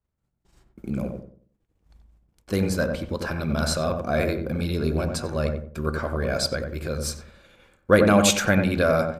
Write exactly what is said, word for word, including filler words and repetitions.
you know, things that people tend to mess up, I immediately went to like the recovery aspect, because right now it's trendy to